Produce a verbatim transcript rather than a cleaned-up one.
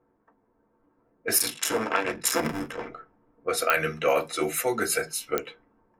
Es ist schon eine Zumutung, was einem dort so vorgesetzt wird.